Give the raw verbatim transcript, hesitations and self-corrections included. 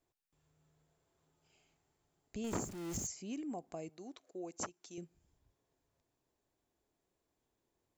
песни из фильма пойдут котики